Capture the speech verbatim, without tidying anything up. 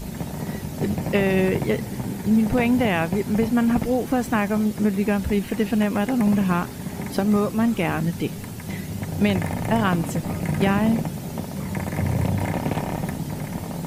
Øh, jeg, min pointe er, hvis man har brug for at snakke om Melodi Grand Prix, for det fornemmer jeg, at der er nogen, der har, så må man gerne det. Men Arantxa, jeg